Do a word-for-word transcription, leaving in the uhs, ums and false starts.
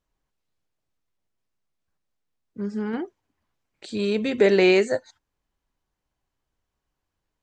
Uhum. Quibe, beleza.